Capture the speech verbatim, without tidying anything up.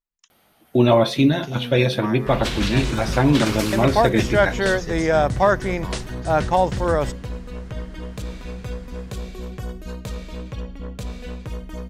Una bacina es feia servir per recollir la sang dels animals sacrificats. The parking called for a